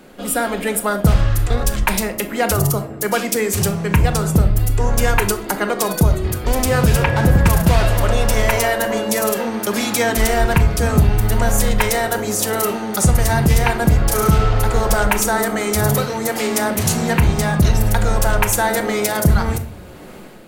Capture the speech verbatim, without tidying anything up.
Beside me drinks man top. If we don't stop, the body pays you know. Baby I don't stop. Oh me I me look, I cannot comfort. Oh me I me look, I don't comfort. Only the air and I mean yo. The we girl the air and I mean too. They must say the air and I mean strong. I saw me had the air and I mean too. I go by Messiah me ya, but oh ya me ya, bitchy ya me ya. I go by Messiah me ya.